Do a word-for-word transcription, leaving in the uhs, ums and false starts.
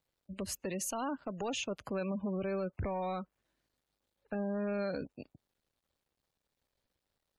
або в сторісах, або ж от коли ми говорили про е,